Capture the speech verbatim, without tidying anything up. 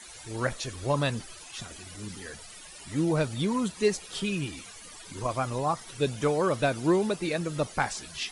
"Wretched woman," shouted Bluebeard, "you have used this key. You have unlocked the door of that room at the end of the passage.